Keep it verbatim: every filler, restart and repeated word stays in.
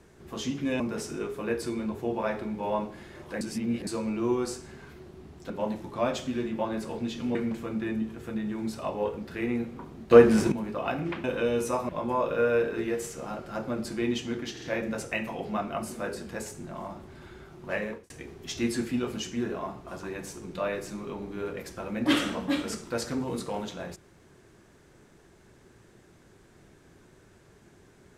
Verschiedene dass, äh, Verletzungen in der Vorbereitung waren, dann ging die Saison los. Dann waren die Pokalspiele, die waren jetzt auch nicht immer von den, von den Jungs, aber im Training deuten es immer wieder an, äh, Sachen. Aber äh, jetzt hat, hat man zu wenig Möglichkeiten, das einfach auch mal im Ernstfall zu testen. Ja. Weil es steht so viel auf dem Spiel, ja. Also jetzt, um da jetzt nur irgendwie Experimente zu machen, das, das können wir uns gar nicht leisten.